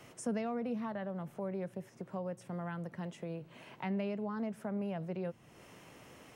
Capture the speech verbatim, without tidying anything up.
So they already had, I don't know, forty or fifty poets from around the country, and they had wanted from me a video.